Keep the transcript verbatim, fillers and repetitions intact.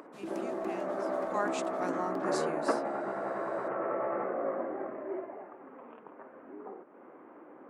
A few hands parched by long disuse.